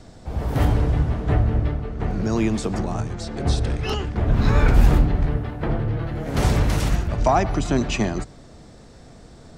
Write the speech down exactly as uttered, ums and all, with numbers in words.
Millions of lives at stake. A five percent chance